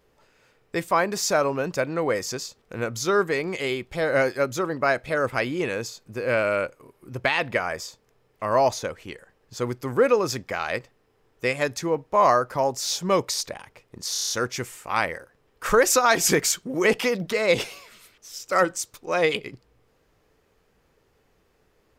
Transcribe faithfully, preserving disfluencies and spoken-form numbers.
They find a settlement at an oasis, and observing a pair, uh, observing by a pair of hyenas, the, uh, the bad guys are also here. So with the riddle as a guide, they head to a bar called Smokestack in search of fire. Chris Isaak's Wicked game starts playing.